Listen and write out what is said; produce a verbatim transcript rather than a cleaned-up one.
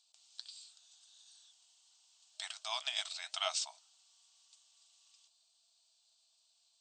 Perdone el retraso.